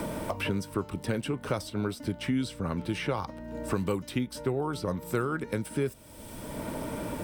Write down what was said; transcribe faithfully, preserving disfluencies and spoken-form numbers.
Options for potential customers to choose from to shop, from boutique stores on third and fifth